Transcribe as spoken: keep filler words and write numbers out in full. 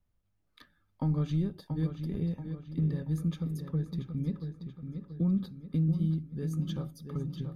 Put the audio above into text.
Engagiert wirkte er in der Wissenschaftspolitik mit und in die Wissenschaftspolitik.